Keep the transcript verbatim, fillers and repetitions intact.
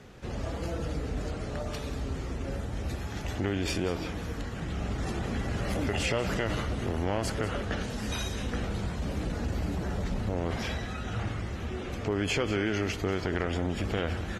Люди сидят в перчатках, в масках. Вот. По Вичату вижу, что это граждане Китая.